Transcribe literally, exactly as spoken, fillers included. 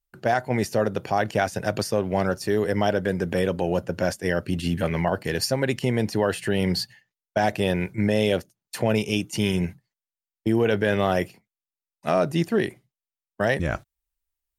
back when we started the podcast in episode one or two, it might have been debatable what the best A R P G on the market. If somebody came into our streams back in May of twenty eighteen, we would have been like, oh, D three, right? Yeah.